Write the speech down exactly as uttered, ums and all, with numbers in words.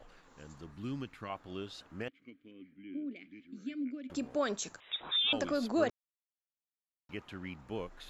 Ем горький пончик. Он такой горький. Get to read books